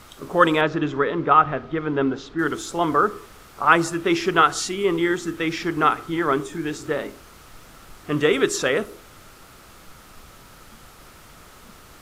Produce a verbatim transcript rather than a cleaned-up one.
According as it is written, God hath given them the spirit of slumber, eyes that they should not see, and ears that they should not hear unto this day. And David saith,